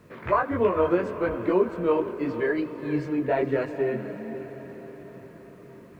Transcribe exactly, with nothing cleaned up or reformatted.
A lot of people don't know this, but goat's milk is very easily digested.